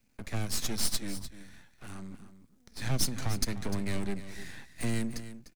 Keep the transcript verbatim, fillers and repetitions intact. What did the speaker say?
podcast just to um, to have some content going out, and and